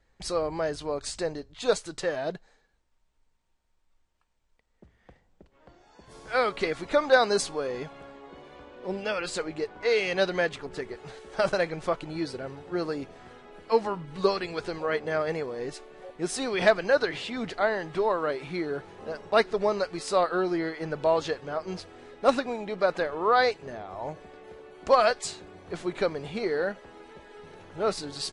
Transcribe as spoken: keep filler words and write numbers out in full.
so I might as well extend it just a tad. Okay, if we come down this way, we'll notice that we get, hey, another magical ticket. Not that I can fucking use it. I'm really overloading with them right now anyways. You'll see we have another huge iron door right here, uh, like the one that we saw earlier in the Baljet Mountains. Nothing we can do about that right now, but if we come in here, notice there's a